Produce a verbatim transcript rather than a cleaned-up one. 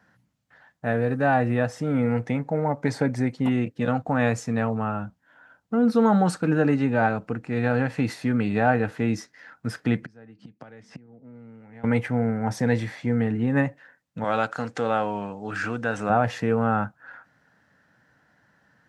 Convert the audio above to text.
É verdade. E assim, não tem como uma pessoa dizer que, que não conhece, né, uma, pelo menos uma música ali da Lady Gaga, porque já, já fez filme já, já fez uns clipes ali que parece um, realmente um- uma cena de filme ali, né? Igual ela cantou lá o, o Judas lá, eu achei uma,